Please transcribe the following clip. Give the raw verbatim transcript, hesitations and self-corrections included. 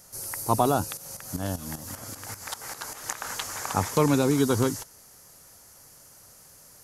Πάω παλά. Ναι, ναι. Αυτό μεταβεί και το χιόνι.